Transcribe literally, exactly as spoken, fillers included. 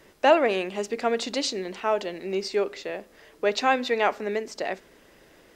Bell ringing has become a tradition in Howden in East Yorkshire, where chimes ring out from the minster every